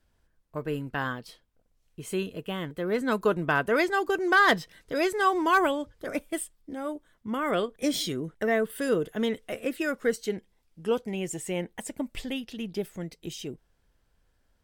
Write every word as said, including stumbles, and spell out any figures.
or being bad. You see, again, there is no good and bad. There is no good and bad. There is no moral. There is no moral issue about food. I mean, if you're a Christian, gluttony is a sin. It's a completely different issue.